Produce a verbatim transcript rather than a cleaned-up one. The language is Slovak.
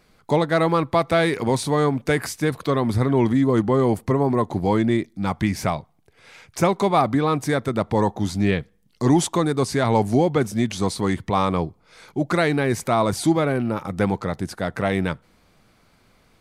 Kolega Roman Pataj vo svojom texte, v ktorom zhrnul vývoj bojov v prvom roku vojny, napísal: Celková bilancia teda po roku znie: Rusko nedosiahlo vôbec nič zo svojich plánov. Ukrajina je stále suverénna a demokratická krajina.